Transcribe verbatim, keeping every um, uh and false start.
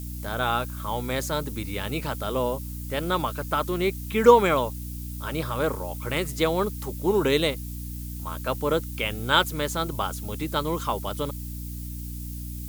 दाराक हांव मेसांत बिर्यानी खातालों तेन्ना म्हाका तातूंत एक किडो मेळ्ळो आनी हांवें रोखडेंच जेवण थुंकून उडयलें. म्हाका परत केन्नाच मेसांत बासमती तांदूळ खावपाचो ना.